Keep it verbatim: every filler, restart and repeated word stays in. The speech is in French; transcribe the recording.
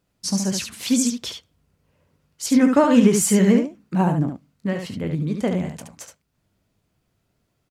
sensation physique. Si le corps il est serré, bah non, la, la limite elle est atteinte.